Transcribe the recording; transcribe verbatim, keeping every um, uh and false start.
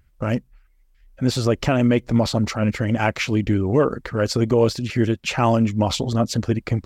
right? And this is like, can I make the muscle I'm trying to train actually do the work, right? So the goal is to here to challenge muscles, not simply to com-